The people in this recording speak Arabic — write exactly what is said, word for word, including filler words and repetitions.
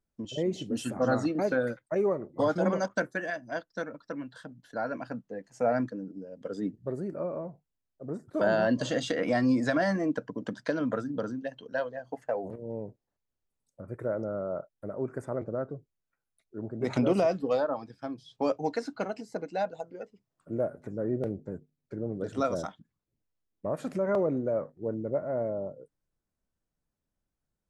مش ماشي، مش مش بس عشان البرازيل حاجة. في. ايوه هو عشان تقريبا هم اكتر فرقه، اكتر اكتر منتخب في العالم اخد كاس العالم كان البرازيل. البرازيل. اه اه البرازيل طول عمرها. فانت شا... شا... يعني زمان انت كنت بتتكلم البرازيل، البرازيل ليها تقولها وليها خوفها و... مم. على فكره، انا انا اول كاس عالم تابعته، يمكن دي لكن حاجه دول اصلا. عيال صغيره ما تفهمش. هو هو كاس القارات لسه بتلعب لحد دلوقتي؟ لا تقريبا، تقريبا ما بقاش اتلغى بيتلعب. صح؟ ما اعرفش اتلغى ولا ولا بقى